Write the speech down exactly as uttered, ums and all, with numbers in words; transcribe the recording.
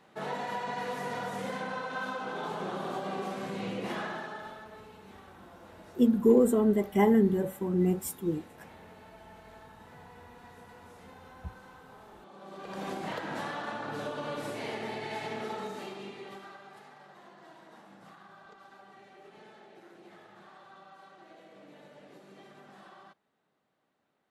It goes on the calendar for next week.